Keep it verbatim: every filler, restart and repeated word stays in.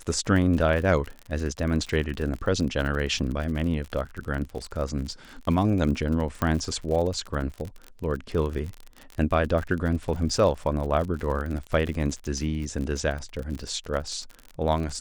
The strain died out, as is demonstrated in the present generation by many of Doctor Grenfell's cousins, among them General Francis Wallace Grenfell, Lord Kilvey, and by Doctor Grenfell himself on the Labrador in the fight against disease and disaster and distress along a